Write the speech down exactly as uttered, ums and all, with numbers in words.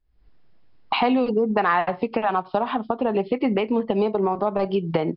حلو جدا على فكرة. أنا بصراحة الفترة اللي فاتت بقيت مهتمية بالموضوع ده جدا.